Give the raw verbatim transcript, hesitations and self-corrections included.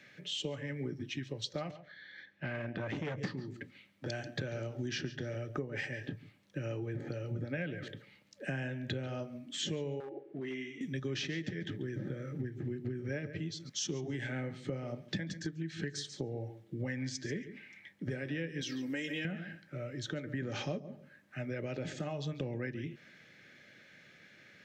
saw him with the Chief of Staff, and uh, he approved that uh, we should uh, go ahead uh, with, uh, with an airlift. And um, so we negotiated with, uh, with, with, with Air Peace. So we have uh, tentatively fixed for Wednesday. The idea is Romania uh, is going to be the hub, and there are about a thousand already